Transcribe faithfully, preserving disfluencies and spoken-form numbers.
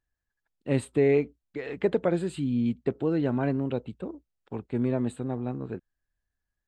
Este, ¿qué, qué te parece si te puedo llamar en un ratito? Porque mira, me están hablando de